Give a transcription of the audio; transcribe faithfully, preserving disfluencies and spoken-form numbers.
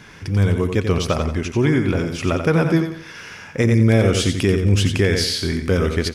Εγώ και τον Σταύρο Διοσκουρίδη, δηλαδή τους Alternative, ενημέρωση και μουσικές υπέροχες